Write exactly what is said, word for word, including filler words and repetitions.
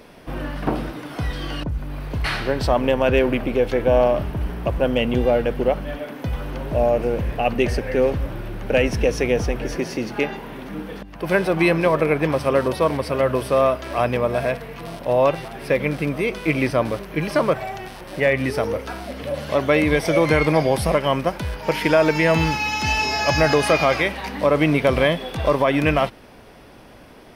Friends सामने हमारे Udupi cafe का अपना मेन्यू कार्ड है पूरा, और आप देख सकते हो प्राइस कैसे कैसे हैं किस किस चीज़ के। तो फ्रेंड्स अभी हमने ऑर्डर कर दिया मसाला डोसा, और मसाला डोसा आने वाला है। और सेकंड थिंग थी इडली सांभर, इडली सांभर या इडली सांभर। और भाई वैसे तो देहरादून में बहुत सारा काम था, पर फिलहाल अभी हम अपना डोसा खा के और अभी निकल रहे हैं। और वायु ने ना